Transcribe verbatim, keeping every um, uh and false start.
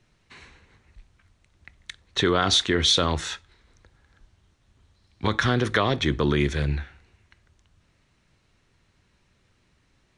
to ask yourself what kind of God you believe in.